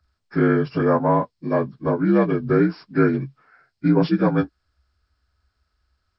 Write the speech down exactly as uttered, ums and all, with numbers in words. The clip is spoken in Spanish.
que se llama La, la vida de Dave Gale. Y básicamente